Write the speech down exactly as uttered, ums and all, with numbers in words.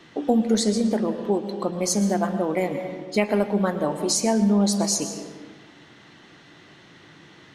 Un procés interromput, com més endavant veurem, ja que la comanda oficial no es va seguir.